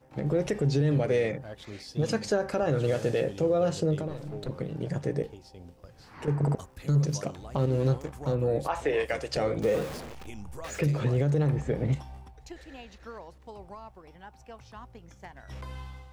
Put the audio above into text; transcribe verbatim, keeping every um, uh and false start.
これ結構ジレンマで、めちゃくちゃ辛いの苦手で、唐辛子の辛いの特に苦手で、結構、なんていうんですか、あの、なんて、あの、汗が出ちゃうんで、結構苦手なんですよね。